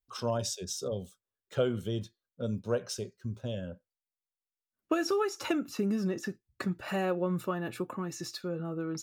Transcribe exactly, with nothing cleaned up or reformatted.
crisis of COVID and Brexit compare? Well, it's always tempting, isn't it, to compare one financial crisis to another and